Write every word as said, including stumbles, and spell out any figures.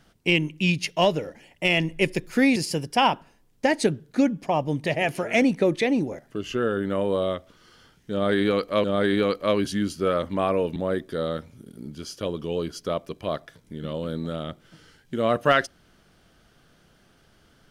in each other. And if the crease is to the top, that's a good problem to have for any coach anywhere. For sure. You know, uh, you know, I, I, I always use the motto of Mike, uh, just tell the goalie, stop the puck, you know, and, uh, you know, our practice